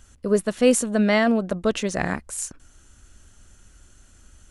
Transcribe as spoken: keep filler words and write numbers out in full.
It was the face of the man with the butcher's axe.